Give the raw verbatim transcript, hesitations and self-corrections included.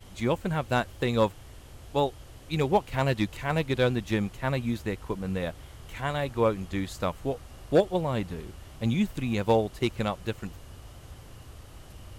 you often have that thing of, well, you know, what can I do? Can I go down the gym? Can I use the equipment there? Can I go out and do stuff? What what will I do? And you three have all taken up different